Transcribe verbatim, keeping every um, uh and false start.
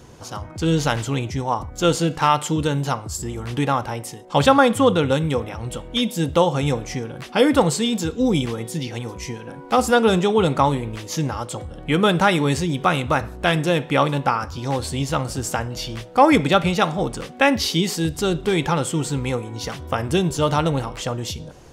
上，这是闪出了一句话，这是他初登场时有人对他的台词。好像卖座的人有两种，一直都很有趣的人，还有一种是一直误以为自己很有趣的人。当时那个人就问了高宇，你是哪种人？原本他以为是一半一半，但在表演的打击后，实际上是三七。高宇比较偏向后者，但其实这对他的术式没有影响，反正只要他认为好笑就行了。